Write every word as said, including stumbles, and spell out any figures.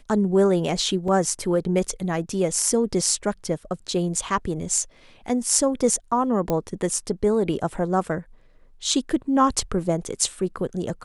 unwilling as she was to admit an idea so destructive of Jane's happiness and so dishonorable to the stability of her lover. She could not prevent its frequently occurring